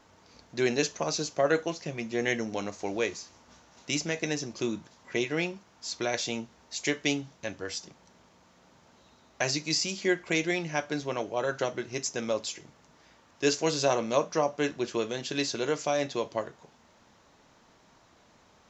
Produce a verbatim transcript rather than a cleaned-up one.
During this process, particles can be generated in one of four ways. These mechanisms include cratering, splashing, stripping, and bursting. As you can see here, cratering happens when a water droplet hits the melt stream. This forces out a melt droplet which will eventually solidify into a particle.